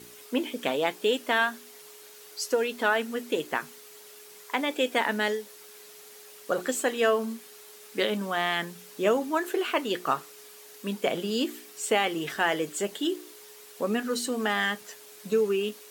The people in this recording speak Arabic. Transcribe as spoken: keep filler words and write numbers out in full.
من حكايات تيتا ستوري تايم with تيتا. أنا تيتا أمل، والقصة اليوم بعنوان يوم في الحديقة، من تأليف سالي خالد زكي، ومن رسومات دوي